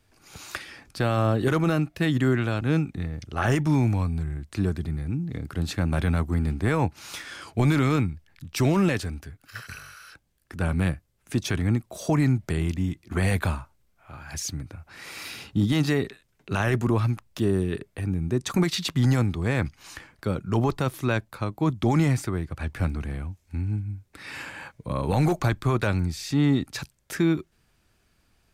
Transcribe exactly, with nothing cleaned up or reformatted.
자, 여러분한테 일요일 날은 예, 라이브 음원을 들려드리는 예, 그런 시간 마련하고 있는데요. 오늘은 존 레전드, 그 다음에 피처링은 코린 베일리 레가 했습니다. 이게 이제 라이브로 함께 했는데 천구백칠십이 년도에 그러니까 로버타 플렉하고 도니 해서웨이가 발표한 노래예요. 음. 어, 원곡 발표 당시 차트